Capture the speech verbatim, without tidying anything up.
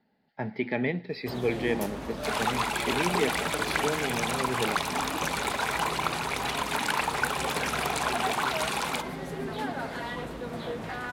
Anticamente si svolgevano festeggiamenti civili e processioni in onore della santa.